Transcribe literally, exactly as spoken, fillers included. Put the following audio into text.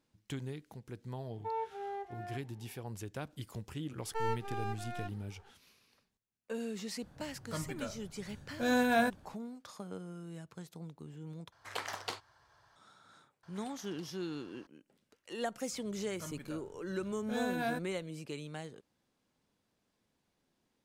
tenez complètement au, au gré des différentes étapes, y compris lorsque vous mettez la musique à l'image? Euh, je sais pas ce que c'est, mais je dirais pas euh... contre, euh, et après ce temps que je montre. Non, je, je... l'impression que j'ai, c'est que le moment où je mets la musique à l'image,